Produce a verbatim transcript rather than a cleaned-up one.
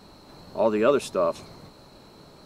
all the other stuff.